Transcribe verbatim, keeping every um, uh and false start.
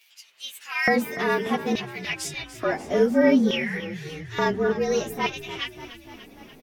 These cars um, have been in production for over a year. Um, we're really excited to have them.